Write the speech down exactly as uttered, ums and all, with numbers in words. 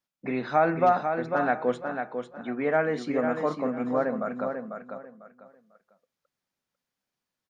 Grijalba, Grijalba está en la costa, en la costa y hubiérale sido mejor continuar embarcado.